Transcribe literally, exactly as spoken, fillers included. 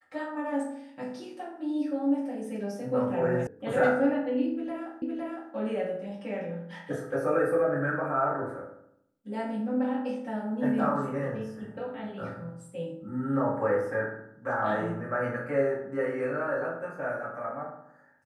Cámaras, aquí está mi hijo, ¿dónde está? Y se lo No secuestraron. puedes, o El sea, resto de la película, olvídate, tienes que verlo. eso, eso lo hizo la misma embajada rusa, La misma embajada estadounidense le estadounidense. quitó al Ah, hijo, sí. no puede ser. Nah, y Ah, me imagino que de ahí en adelante, o sea, la trama.